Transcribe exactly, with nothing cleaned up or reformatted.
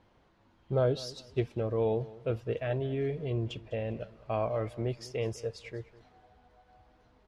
Most, if not all, of the Ainu in Japan are of mixed ancestry.